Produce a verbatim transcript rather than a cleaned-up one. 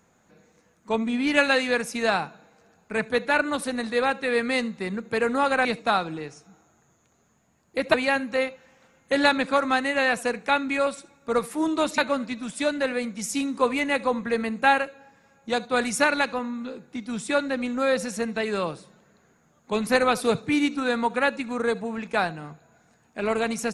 Convivir a la diversidad, respetarnos en el debate vehemente, pero no agraviestables. Esta variante es la mejor manera de hacer cambios profundos. La Constitución del veinticinco viene a complementar y actualizar la Constitución de mil novecientos sesenta y dos. Conserva su espíritu democrático y republicano. La organización